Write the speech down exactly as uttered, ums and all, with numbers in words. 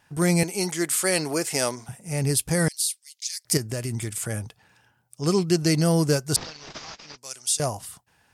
bring an injured friend with him, and his parents rejected that injured friend. Little did they know that the son was talking about himself.